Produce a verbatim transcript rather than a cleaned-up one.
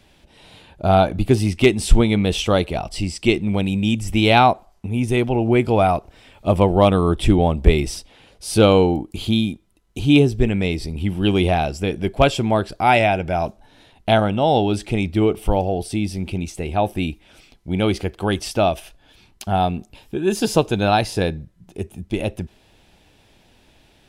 uh, because he's getting swing and miss strikeouts. He's getting, when he needs the out, he's able to wiggle out of a runner or two on base. So he he has been amazing. He really has. The, the question marks I had about Aaron Nola was, can he do it for a whole season? Can he stay healthy? We know he's got great stuff. Um, this is something that I said at the, at the